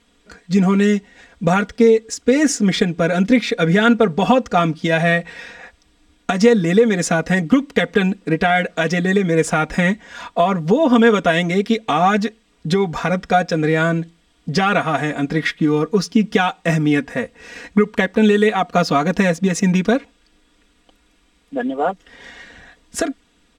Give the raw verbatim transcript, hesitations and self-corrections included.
जिन्होंने भारत के space mission पर, अंतरिक्ष अभियान पर बहुत काम किया है। अजय लेले मेरे साथ हैं, ग्रुप कैप्टन रिटायर्ड अजय लेले मेरे साथ हैं, और वो हमें बताएंगे कि आज जो भारत का चंद्रयान जा रहा है अंतरिक्ष की ओर, उसकी क्या अहमियत है। ग्रुप कैप्टन लेले, आपका स्वागत है एस बी एस हिंदी पर। धन्यवाद सर।